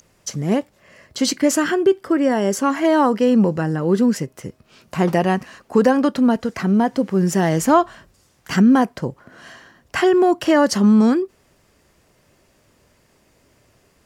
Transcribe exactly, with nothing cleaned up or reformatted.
진액, 주식회사 한빛코리아에서 헤어 어게인 모발라 오 종 세트, 달달한 고당도 토마토 단마토 본사에서 단마토, 탈모 케어 전문